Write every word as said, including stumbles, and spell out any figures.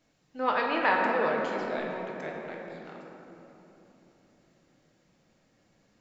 No, I mean like I'm talking about the case where I know the guy don't like me lah